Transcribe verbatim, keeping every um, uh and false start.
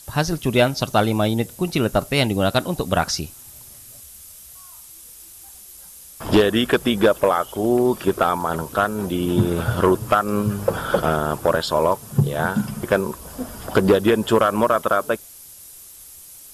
hasil curian serta lima unit kunci letter T yang digunakan untuk beraksi. Jadi ketiga pelaku kita amankan di rutan uh, Polres Solok ya. Kan kejadian curanmor rata-rata